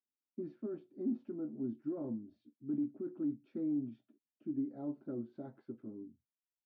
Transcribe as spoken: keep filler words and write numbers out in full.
His first instrument was drums, but he quickly changed to the alto saxophone.